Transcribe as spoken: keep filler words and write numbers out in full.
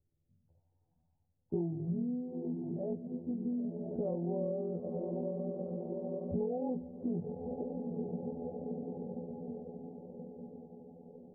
So we actually cover close to